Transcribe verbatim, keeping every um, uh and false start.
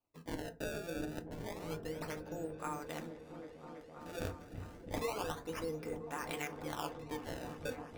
yhden kuukauden. Suolahti synkyttää energiaa.